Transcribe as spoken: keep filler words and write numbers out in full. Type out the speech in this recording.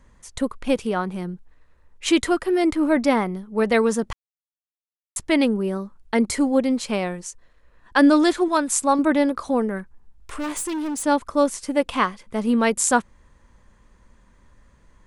took pity on him. She took him into her den, where there was a spinning wheel and two wooden chairs, and the little one slumbered in a corner, pressing himself close to the cat that he might suffer.